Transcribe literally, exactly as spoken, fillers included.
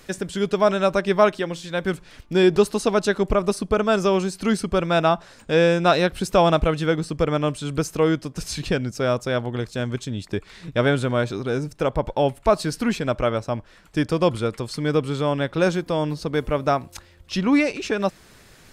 Jestem przygotowany na takie walki, ja muszę się najpierw y, dostosować jako, prawda, Superman, założyć strój Supermana, y, na, jak przystało na prawdziwego Supermana, no przecież bez stroju to te trzykieny, co ja, co ja w ogóle chciałem wyczynić, ty. Ja wiem, że moja siostra jest w trapa... O, patrzcie, strój się naprawia sam, ty, to dobrze, to w sumie dobrze, że on jak leży, to on sobie, prawda, chilluje i się na...